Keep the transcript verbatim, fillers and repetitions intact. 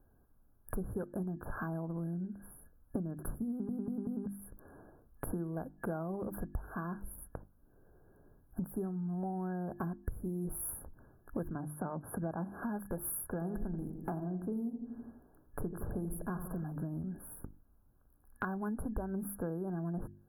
to heal inner child wounds, inner teen wounds, to let go of the past and feel more at peace with myself so that I have the strength and the energy to chase after my dreams. I want to demonstrate and I want to